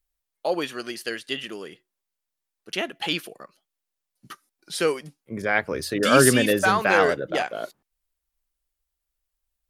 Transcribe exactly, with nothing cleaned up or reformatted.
always release theirs digitally, but you had to pay for them. So exactly. So your D C argument is invalid their, about yeah. that.